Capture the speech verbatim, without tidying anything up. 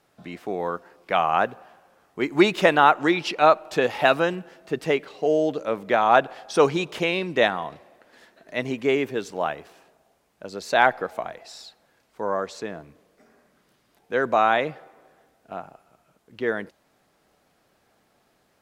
before God. We, we cannot reach up to heaven to take hold of God, so he came down and he gave his life as a sacrifice for our sin, thereby uh, guaranteeing